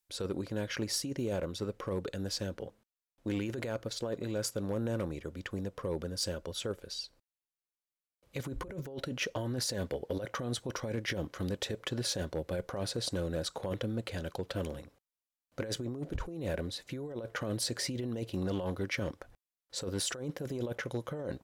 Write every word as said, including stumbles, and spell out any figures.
so that we can actually see the atoms of the probe and the sample. We leave a gap of slightly less than one nanometer between the probe and the sample surface. If we put a voltage on the sample, electrons will try to jump from the tip to the sample by a process known as quantum mechanical tunneling. But as we move between atoms, fewer electrons succeed in making the longer jump, so the strength of the electrical current